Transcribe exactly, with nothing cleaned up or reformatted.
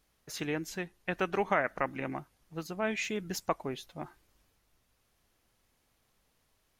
Переселенцы — это другая проблема, вызывающая беспокойство.